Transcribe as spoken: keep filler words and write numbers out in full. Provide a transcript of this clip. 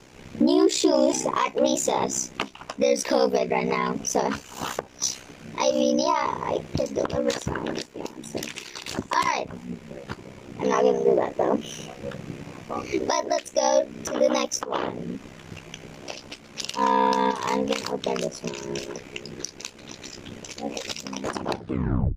New shoes at recess. There's COVID right now, so I mean, yeah, I could deliver some. Yeah, so. Alright. I'm not gonna do that though. But let's go to the next one. Uh, I'm gonna open this one.